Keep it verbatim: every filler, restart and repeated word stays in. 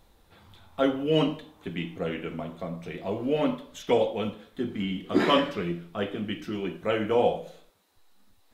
I want to be proud of my country. I want Scotland to be a country I can be truly proud of.